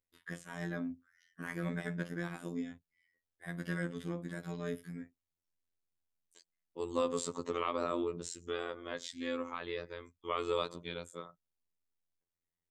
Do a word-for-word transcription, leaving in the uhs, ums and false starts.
كأس عالم. أنا كمان بحب أتابعها أوي يعني، بحب أتابع البطولات بتاعتها لايف كمان. والله بص كنت بلعبها الاول بس ب- ما عادش ليا اروح عليها فاهم، كنت بعز وقت وكده ف